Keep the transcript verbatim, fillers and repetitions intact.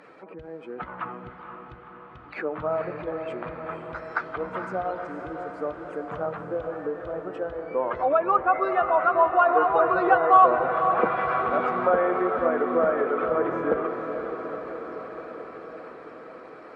เอาไว้รุ่นครับมืออย่าตกครับผมไว้ไว้ไว้มืออย่าตกทำไมไม่ใครหรือใครหรือใครเสีย